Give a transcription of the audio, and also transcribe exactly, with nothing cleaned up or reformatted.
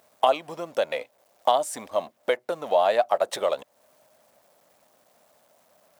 അത്ഭുതം തന്നെ. ആ സിംഹം പെട്ടെന്ന് വായ അടച്ചു കളഞ്ഞു.